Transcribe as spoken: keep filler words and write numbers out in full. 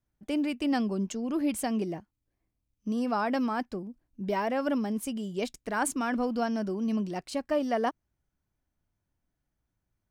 ಮಾತಿನ್ ರೀತಿ ನಂಗೊಂಚೂರೂ ಹಿಡ್ಸಂಗಿಲ್ಲ. ನೀವ್ ಆಡ ಮಾತು ಬ್ಯಾರೆಯವ್ರ ಮನ್ಸಿಗಿ ಎಷ್ಟ್ ತ್ರಾಸ್ ಮಾಡ್ಭೌದು ಅನ್ನದು ನಿಮ್ಗ್ ಲಕ್ಷ್ಯಕ್ಕ ಇಲ್ಲಲಾ.